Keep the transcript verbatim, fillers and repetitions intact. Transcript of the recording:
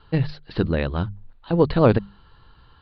"Yes," said Layla. "I will tell her that."